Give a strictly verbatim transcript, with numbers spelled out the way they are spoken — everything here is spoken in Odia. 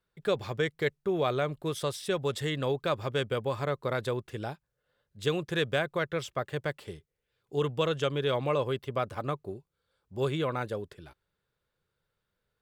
କ ଭାବେ କେଟ୍ଟୁୱାଲାମ୍‌କୁ ଶସ୍ୟ ବୋଝେଇ ନୌକା ଭାବେ ବ୍ୟବହାର କରାଯାଉଥିଲା, ଯେଉଁଥିରେ ବ୍ୟାକ୍‌ୱାଟର୍ସ ପାଖେ ପାଖେ ଉର୍ବର ଜମିରେ ଅମଳ ହୋଇଥିବା ଧାନକୁ ବୋହି ଅଣାଯାଉଥିଲା ।